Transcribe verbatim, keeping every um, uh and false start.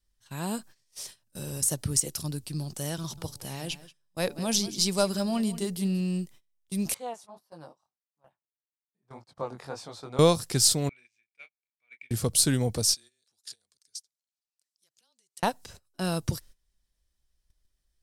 Euh, ça peut aussi être un documentaire, un reportage. Ouais, ouais moi, j'y, j'y vois vraiment l'idée d'une, d'une création sonore. Voilà. Donc, tu parles de création sonore. Quelles sont les étapes par lesquelles il faut absolument passer pour créer un podcast ? Il y a plein d'étapes euh, pour